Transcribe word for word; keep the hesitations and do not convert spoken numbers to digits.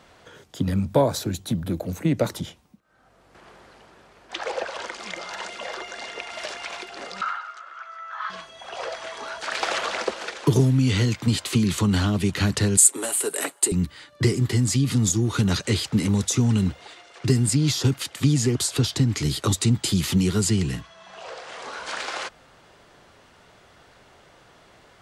qui n'aime pas ce type de conflit est parti. Romy hält nicht viel von Harvey Keitels Method Acting, der intensiven Suche nach echten Emotionen, denn sie schöpft wie selbstverständlich aus den Tiefen ihrer Seele.